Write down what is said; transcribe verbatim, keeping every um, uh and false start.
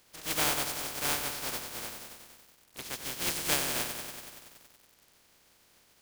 nie választott drága sorokról, és aki hisz benne,